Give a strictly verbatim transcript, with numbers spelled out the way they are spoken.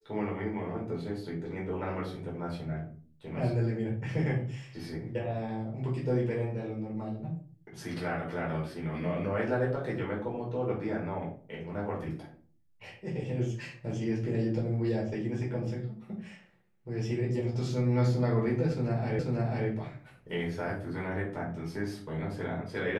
como lo mismo, ¿no? Entonces estoy teniendo un almuerzo internacional. ¿Qué más? Ándale, mira. Sí, sí. Ya un poquito diferente a lo normal, ¿no? Sí, claro, claro. Sí, no, no, no es la arepa que yo me como todos los días, no, es una gordita. Es- así es, mira, yo también voy a seguir ese consejo. Voy a decir, ya no, esto no es una gordita, es una, are- es una arepa. Exacto, es una arepa. Entonces, bueno, será, será ir